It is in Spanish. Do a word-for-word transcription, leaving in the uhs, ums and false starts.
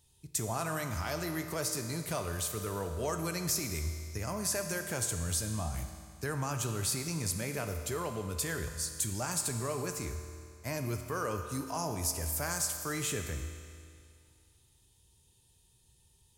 To honoring highly requested new colors for their award-winning seating, they always have their customers in mind. Their modular seating is made out of durable materials to last and grow with you. And with Burrow, you always get fast, free shipping.